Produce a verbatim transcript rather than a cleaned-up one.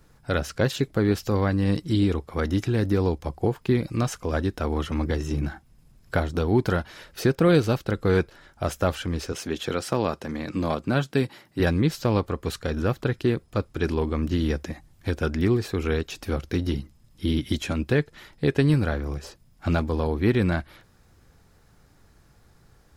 рассказчик повествования и руководитель отдела упаковки на складе того же магазина. Каждое утро все трое завтракают оставшимися с вечера салатами, но однажды Янми стала пропускать завтраки под предлогом диеты. Это длилось уже четвертый день. И И Чон Тэк это не нравилось. Она была уверена,